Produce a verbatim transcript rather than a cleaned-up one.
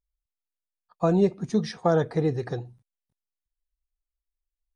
Xaniyek biçûk ji xwe re kirî dikin.